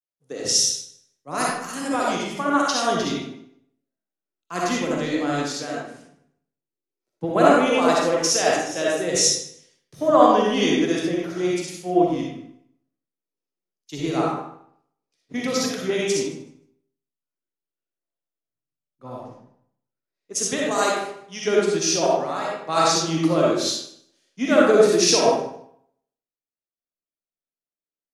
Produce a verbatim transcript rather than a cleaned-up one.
this, right? I don't know about you. Do you find that challenging? I do when I do it in my own strength. But when I realise what it says, it says this: put on the new that has been created for you. Do you hear that? Who does the creating? God. It's a bit like you go to the shop, right? Buy some new clothes. You don't go to the shop